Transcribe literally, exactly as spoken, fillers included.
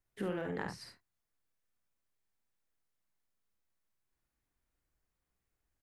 rol oynar.